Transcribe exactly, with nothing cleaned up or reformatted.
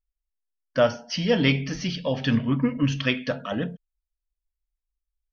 Das Tier legte sich auf den Rücken und streckte alle